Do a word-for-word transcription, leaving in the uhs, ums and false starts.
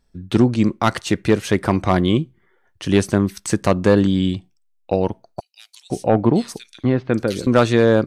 drugim akcie pierwszej kampanii, czyli jestem w Cytadeli Orku, Ogrów? Nie jestem pewien. W każdym razie